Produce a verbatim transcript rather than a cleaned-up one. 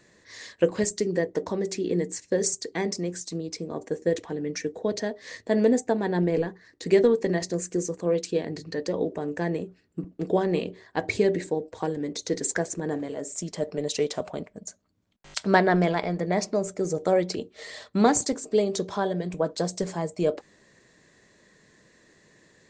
requesting that the committee in its first and next meeting of the third parliamentary quarter, that Minister Manamela, together with the National Skills Authority and Ndade Obangane Ngwane, appear before Parliament to discuss Manamela's seat administrator appointments. Manamela and the National Skills Authority must explain to Parliament what justifies the appointment